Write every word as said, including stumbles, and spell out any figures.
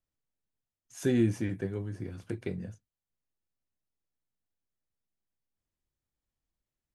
Sí, sí, tengo mis hijas pequeñas.